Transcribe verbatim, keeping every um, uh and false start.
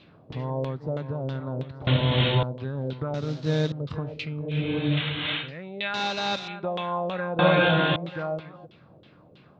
پا زدنت پا زده بر دل خوشی ای علم دار رنگم